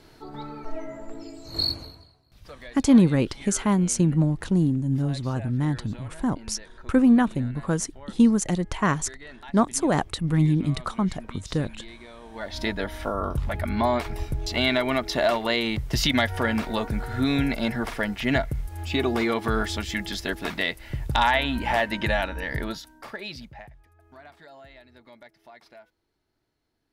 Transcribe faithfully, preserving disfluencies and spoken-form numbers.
At any rate, his hands seemed more clean than those of either Manton or Phelps, proving nothing because he was at a task not so apt to bring him into contact with dirt. Where I stayed there for like a month, and I went up to L A to see my friend Logan Cahoon and her friend Jenna. She had a layover, so she was just there for the day. I had to get out of there. It was crazy packed. Right after L A, I ended up going back to Flagstaff.